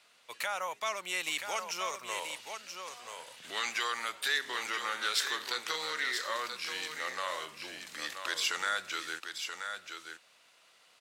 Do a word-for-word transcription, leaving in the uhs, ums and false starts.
Caro Paolo Mieli, Caro buongiorno. Paolo Mieli, buongiorno. Buongiorno a te, buongiorno agli ascoltatori. Oggi non ho dubbi, il personaggio del personaggio del